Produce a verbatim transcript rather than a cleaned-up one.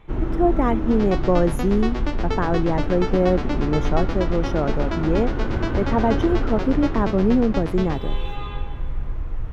حتی در حین بازی و فعالیت‌هایی که نشاط و شادابیه توجه کافی به قوانین اون بازی نداره.